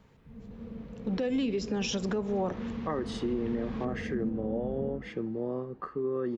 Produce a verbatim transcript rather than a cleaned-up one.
Удали весь наш разговор. 二期莲花是毛什么科